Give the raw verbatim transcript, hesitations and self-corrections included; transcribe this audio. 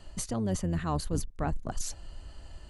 The stillness in the house was breathless.